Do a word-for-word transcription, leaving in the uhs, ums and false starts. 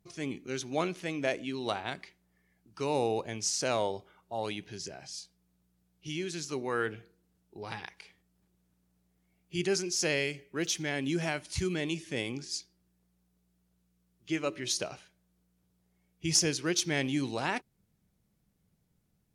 thing, there's one thing that you lack. Go and sell all you possess. He uses the word lack. He doesn't say, rich man, you have too many things. Give up your stuff. He says, rich man, you lack